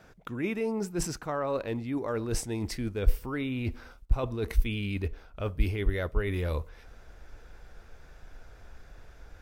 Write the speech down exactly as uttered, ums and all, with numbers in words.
Greetings, this is Carl, and you are listening to the free public feed of Behavior Gap Radio.